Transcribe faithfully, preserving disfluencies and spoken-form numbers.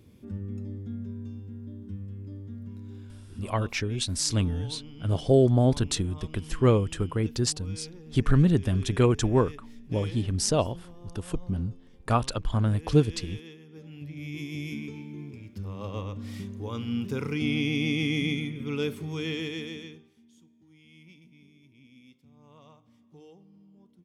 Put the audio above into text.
The archers and slingers, and the whole multitude that could throw to a great distance, he permitted them to go to work, while he himself, with the footmen, got upon an acclivity,